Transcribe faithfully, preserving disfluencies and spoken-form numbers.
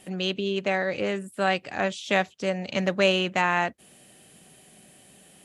maybe there is like a shift in, in the way that